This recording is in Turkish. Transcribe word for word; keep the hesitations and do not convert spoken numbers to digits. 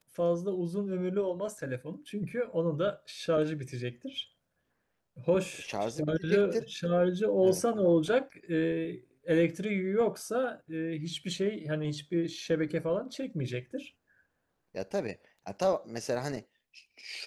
fazla uzun ömürlü olmaz telefonum. Çünkü onun da şarjı bitecektir. Hoş, Şarjı şarjı, bitecektir. şarjı Evet. olsa ne olacak? Ee, elektriği yoksa e, hiçbir şey, hani hiçbir şebeke falan çekmeyecektir. Ya tabii. Ya ta mesela hani ş-